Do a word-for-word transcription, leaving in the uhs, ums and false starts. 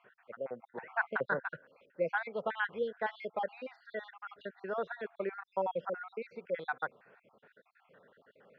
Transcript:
Que saben que están aquí en calle París, en ochenta y dos, en el polígono San Luis, y que la